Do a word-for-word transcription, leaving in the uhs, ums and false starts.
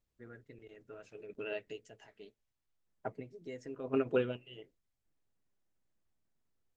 পরিবারকে নিয়ে তো আসলে ঘোরার একটা ইচ্ছা থাকেই। আপনি কি গিয়েছেন কখনো পরিবার নিয়ে?